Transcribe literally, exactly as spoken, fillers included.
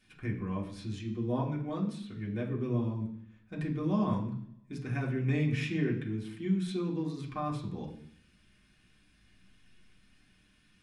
To paper offices you belong at once, or you never belong, and to belong is to have your name sheared to as few syllables as possible.